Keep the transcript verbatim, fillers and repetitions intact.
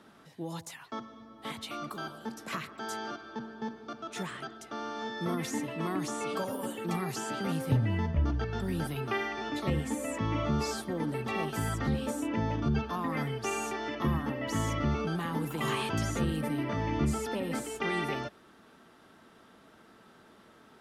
Water, magic, gold, packed, dragged, mercy, mercy, gold, mercy, breathing, breathing, place, swollen, place, place, arms, arms, mouthing, quiet, bathing, space, breathing.